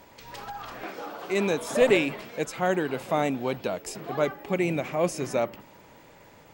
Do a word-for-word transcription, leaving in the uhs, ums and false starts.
In the city, it's harder to find wood ducks. By putting the houses up,